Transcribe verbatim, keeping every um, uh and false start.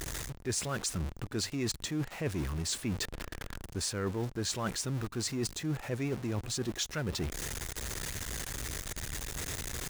dislikes them because he is too heavy on his feet. The cerebral dislikes them because he is too heavy at the opposite extremity.